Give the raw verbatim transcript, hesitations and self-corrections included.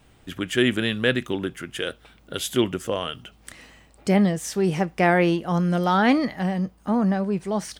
which even in medical literature are still defined. Dennis, we have Gary on the line. And oh no, we've lost